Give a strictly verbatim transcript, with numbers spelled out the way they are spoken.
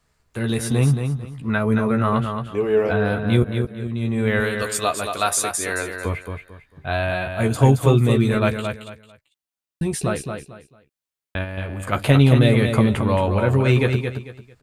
They're listening. Now we know they're not. New era. Uh, new, new, new, new, new era. It looks a lot like the last six eras, but uh, I was hopeful maybe they're like, like I think slightly. Uh, we've got Kenny Omega coming to Raw. Whatever way you get the